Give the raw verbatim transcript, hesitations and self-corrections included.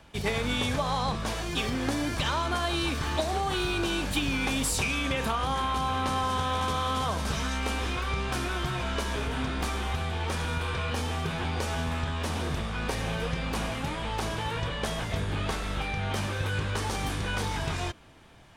手には揺るがない想い握りしめた